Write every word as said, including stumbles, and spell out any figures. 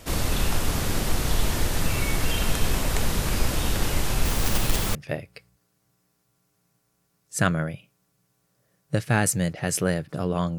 Summary. The phasmid has lived a long